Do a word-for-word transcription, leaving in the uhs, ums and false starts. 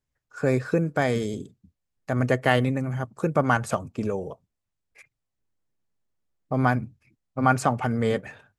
เคยขึ้นไปแต่มันจะไกลนิดนึงนะครับขึ้นประมาณสองกิโลอะประมาณประมาณสองพันเมตร